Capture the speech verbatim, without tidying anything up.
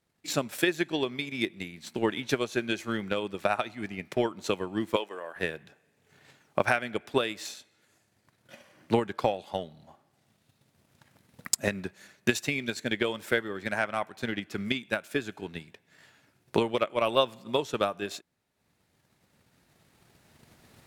some physical immediate needs. Lord, each of us in this room know the value and the importance of a roof over our head, of having a place, Lord, to call home. And this team that's going to go in February is going to have an opportunity to meet that physical need. But Lord, what I, what I love most about this